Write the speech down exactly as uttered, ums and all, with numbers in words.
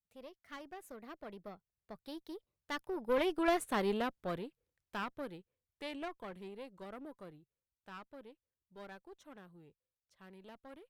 ଏଥିରେ ଖାଇବା ସୋଢ଼ା ପଡ଼ିବ। ପକେଇକି ତାକୁ ଗୋଳେଇ ଗୋଳା ସାରିଲା ପରେ ତାପରେ ତେଲ କଢ଼େଇରେ ଗରମ କରି ତାପରେ ବରାକୁ ଛଣା ହୁଏ। ଛାଣିଲା ପରେ